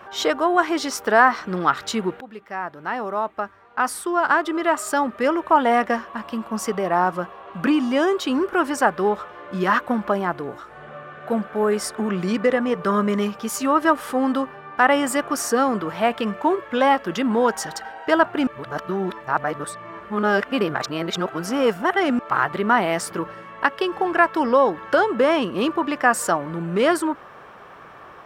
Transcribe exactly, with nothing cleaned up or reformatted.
chegou a registrar, num artigo publicado na Europa, a sua admiração pelo colega a quem considerava brilhante improvisador e acompanhador. Compôs o Libera Me Domine, que se ouve ao fundo, para a execução do Requiem completo de Mozart pela primeira do Tabaidos, Padre Maestro, a quem congratulou também em publicação no mesmo